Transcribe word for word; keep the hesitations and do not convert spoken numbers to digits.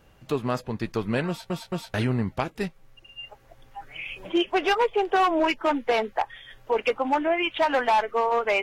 Puntitos más, puntitos menos, hay un empate. Sí, pues yo me siento muy contenta, porque como lo he dicho a lo largo de